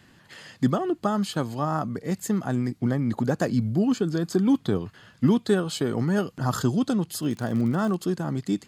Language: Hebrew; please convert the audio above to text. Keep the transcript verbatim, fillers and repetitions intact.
דיברנו פעם שעברה בעצם על אולי נקודת העיבור של זה אצל לותר. לותר שאומר, החירות הנוצרית, האמונה הנוצרית האמיתית,